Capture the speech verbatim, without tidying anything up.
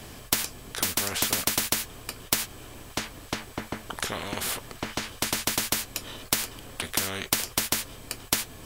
compressor, cut off, decay,